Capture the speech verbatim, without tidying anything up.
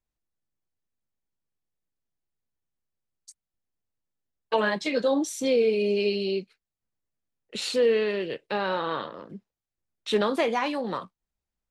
呃，这个东西是呃，只能在家用吗？